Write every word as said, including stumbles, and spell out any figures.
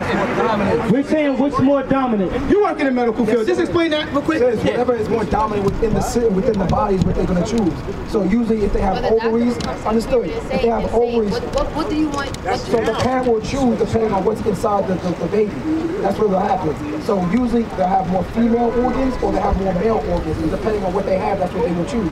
We're saying what's more dominant. You work in the medical field. Just explain that real quick. It says whatever is more dominant within the within the body is what they're going to choose. So usually if they have ovaries, understood. If they have ovaries, what, what, what do you want? So the parent will choose depending on what's inside the, the, the baby. That's what will happen. So usually they'll have more female organs or they have more male organs. And depending on what they have, that's what they will choose.